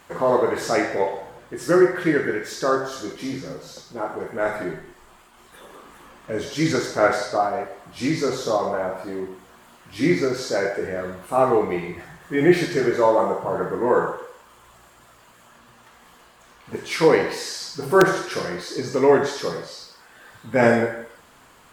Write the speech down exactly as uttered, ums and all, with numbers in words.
the call of a disciple, it's very clear that it starts with Jesus, not with Matthew. As Jesus passed by, Jesus saw Matthew. Jesus said to him, "Follow me." The initiative is all on the part of the Lord. The choice, the first choice, is the Lord's choice. Then